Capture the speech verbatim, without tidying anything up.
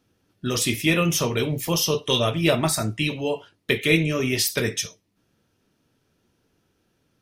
Los hicieron sobre un foso todavía más antiguo, pequeño y estrecho.